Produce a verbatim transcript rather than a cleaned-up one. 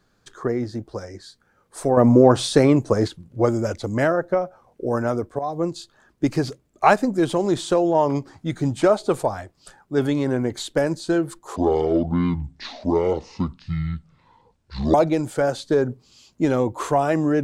crazy place for a more sane place, whether that's America or another province, because I think there's only so long you can justify living in an expensive, crowded, trafficky, drug-infested, you know, crime-ridden